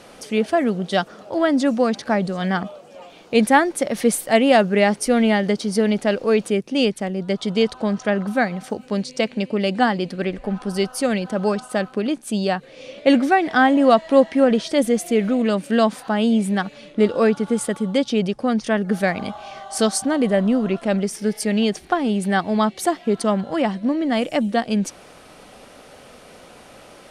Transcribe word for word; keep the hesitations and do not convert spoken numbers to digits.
Fri Farrugia u Andrew Bort Cardona. Intant, fis-stqarrija b'reazzjoni għal deċiżjoni tal-qorti tlieta li ddeċidiet kontra l-Gvern fuq punt tekniku legali dwar il-kompożizzjoni ta' bord tal-Pulizija, il-Gvern qal li huwa proprju li x'teżisti r-rule of law f'pajjiżna li l-qorti tista' tiddeċiedi kontra l-Gvern. Sostna li dan juri kemm l-istituzzjonijiet f'pajjiżna huma b'saħħithom u jaħdmu mingħajr ebda int